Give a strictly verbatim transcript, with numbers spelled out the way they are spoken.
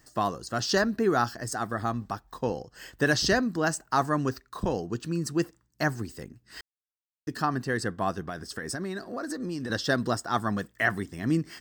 follows. Vashem pirach es Avraham bakol. That Hashem blessed Avram with kol, which means with everything. The commentaries are bothered by this phrase. I mean, what does it mean that Hashem blessed Avram with everything? I mean,